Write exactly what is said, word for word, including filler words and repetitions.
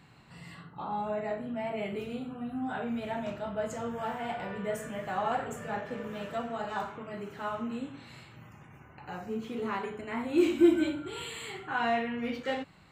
और अभी मैं रेडी नहीं हुई हूँ, अभी मेरा मेकअप बचा हुआ है, अभी दस मिनट और, उसके बाद फिर मेकअप वाला आपको मैं दिखाऊंगी। अभी फ़िलहाल इतना ही। और मिस्टर